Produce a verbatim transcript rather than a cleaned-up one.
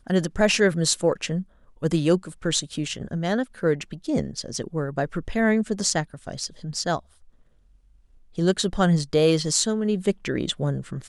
Under the pressure of misfortune, or the yoke of persecution, a man of courage begins, as it were, by preparing for the sacrifice of himself. He looks upon his days as so many victories won from